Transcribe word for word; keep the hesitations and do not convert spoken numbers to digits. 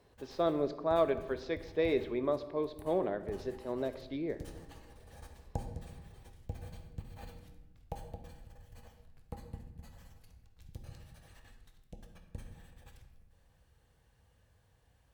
The sun was clouded for six days. We must postpone our visit till next year.